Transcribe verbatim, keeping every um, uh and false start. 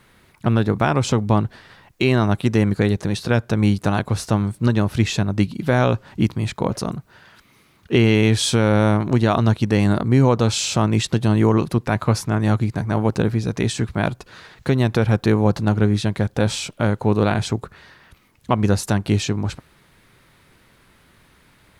a nagyobb városokban. Én annak idején, mikor egyetemista lettem, így találkoztam nagyon frissen a Digivel, itt Miskolcon. És uh, ugye annak idején a műholdasan is nagyon jól tudták használni, akiknek nem volt előfizetésük, mert könnyen törhető volt a Nagravision kettes uh, kódolásuk, amit aztán később most